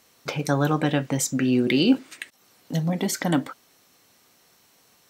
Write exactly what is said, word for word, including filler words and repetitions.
take a little bit of this beauty, and we're just going to